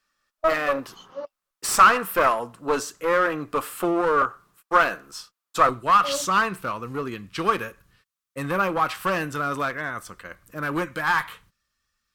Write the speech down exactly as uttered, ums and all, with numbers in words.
And Seinfeld was airing before Friends. So I watched Seinfeld and really enjoyed it. And then I watched Friends and I was like, ah, it's okay. And I went back